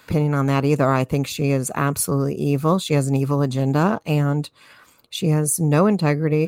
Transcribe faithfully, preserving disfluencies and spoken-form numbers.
opinion on that either. I think she is absolutely evil. She has an evil agenda, and she has no integrity.